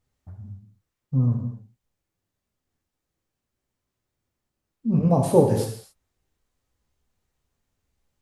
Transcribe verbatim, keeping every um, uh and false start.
うん。うんまあそうです。